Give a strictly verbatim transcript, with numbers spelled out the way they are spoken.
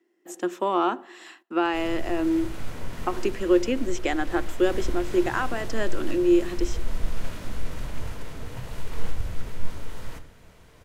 als davor, weil ähm, auch die Prioritäten sich geändert hat. Früher habe ich immer viel gearbeitet und irgendwie hatte ich